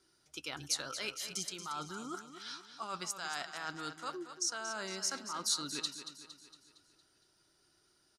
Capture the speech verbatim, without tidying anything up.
de gerne have tørret af, fordi de er meget hvide, og hvis der er noget på dem, så, øh, så er det meget tydeligt.